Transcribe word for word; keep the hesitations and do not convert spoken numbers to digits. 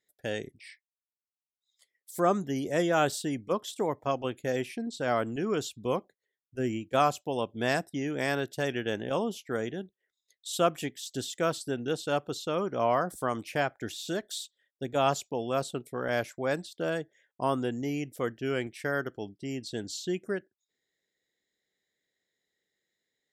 page. From the A I C Bookstore publications, our newest book, The Gospel of Matthew, Annotated and Illustrated. Subjects discussed in this episode are from Chapter six, the Gospel Lesson for Ash Wednesday, on the need for doing charitable deeds in secret,